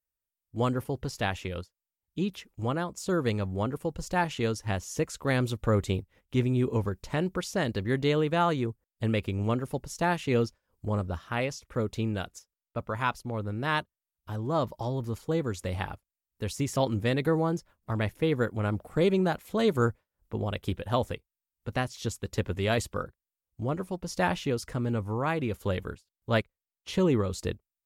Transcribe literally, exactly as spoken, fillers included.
Wonderful Pistachios. Each one ounce serving of Wonderful Pistachios has six grams of protein, giving you over ten percent of your daily value and making Wonderful Pistachios one of the highest protein nuts. But perhaps more than that, I love all of the flavors they have. Their sea salt and vinegar ones are my favorite when I'm craving that flavor but want to keep it healthy. But that's just the tip of the iceberg. Wonderful Pistachios come in a variety of flavors, like chili roasted,